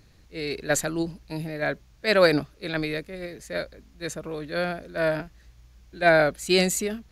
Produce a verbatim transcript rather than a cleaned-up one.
eh, la salud en general. Pero bueno, en la medida que se desarrolla la, la ciencia,